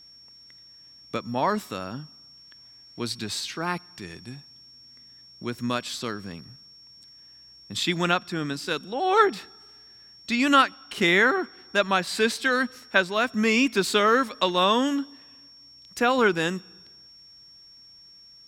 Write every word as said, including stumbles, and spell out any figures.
But Martha was distracted with much serving. And she went up to him and said, Lord, do you not care that my sister has left me to serve alone? Tell her then